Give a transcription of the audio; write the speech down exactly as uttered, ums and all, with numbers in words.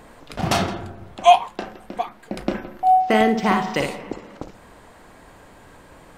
Oh, fuck. Fantastic.